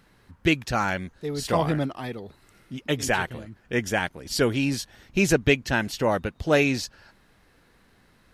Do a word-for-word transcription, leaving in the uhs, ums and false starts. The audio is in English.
big time. They would star. Call him an idol. Exactly, exactly. So he's he's a big time star, but plays